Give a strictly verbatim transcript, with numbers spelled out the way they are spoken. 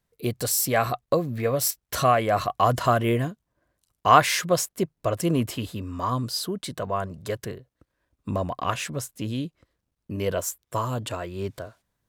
एतस्याः अव्यवस्थायाः आधारेण आश्वस्तिप्रतिनिधिः मां सूचितवान् यत् मम आश्वस्तिः निरस्ता जायेत।